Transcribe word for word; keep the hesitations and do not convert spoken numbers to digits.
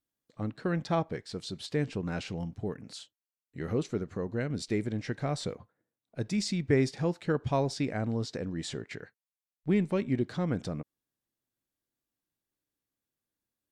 on current topics of substantial national importance. Your host for the program is David Introcaso, a D C-based healthcare policy analyst and researcher. We invite you to comment on